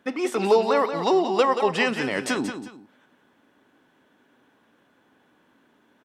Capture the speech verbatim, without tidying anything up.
There be some little, lyri little lyrical gems in there too.